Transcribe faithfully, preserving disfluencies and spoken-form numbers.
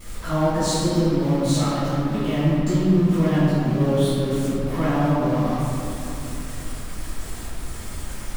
Called the sleeping one side, began deep frantic blows with the crown off.